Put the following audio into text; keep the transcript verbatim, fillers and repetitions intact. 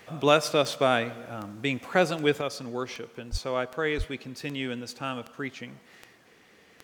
blessed us by um, being present with us in worship. And so I pray as we continue in this time of preaching,